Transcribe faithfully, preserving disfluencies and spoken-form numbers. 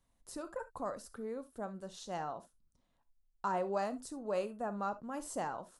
took a corkscrew from the shelf. I went to wake them up myself.